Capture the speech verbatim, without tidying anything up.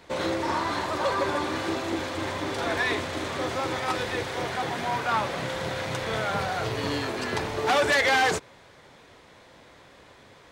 How's that, guys?